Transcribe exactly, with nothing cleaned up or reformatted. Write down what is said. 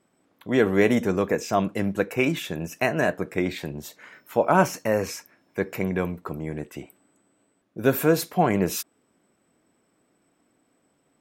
we are ready to look at some implications and applications for us as the Kingdom community. The first point is